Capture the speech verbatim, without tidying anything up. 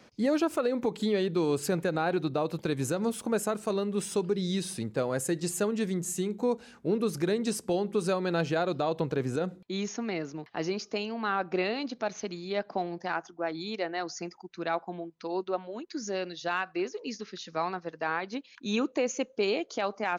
E eu já falei um pouquinho aí do centenário do Dalton Trevisan, vamos começar falando sobre isso. Então, essa edição de vinte e cinco, um dos grandes pontos é homenagear o Dalton Trevisan? Isso mesmo. A gente tem uma grande parceria com o Teatro Guaíra, né, o Centro Cultural como um todo, há muitos anos já, desde o início do festival, na verdade, e o T C P, que é o Teatro